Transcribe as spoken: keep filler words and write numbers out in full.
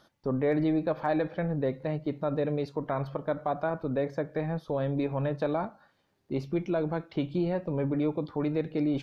तो डेढ़ G B का फाइल है फ्रेंड, देखते हैं कितना देर में इसको ट्रांसफ़र कर पाता है। तो देख सकते हैं सौ एम बी होने चला, स्पीड लगभग ठीक ही है। तो मैं वीडियो को थोड़ी देर के लिए